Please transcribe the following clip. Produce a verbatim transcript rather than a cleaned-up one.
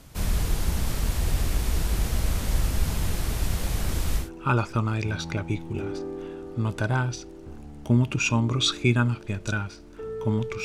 a la zona de las clavículas. Notarás cómo tus hombros giran hacia atrás, cómo tus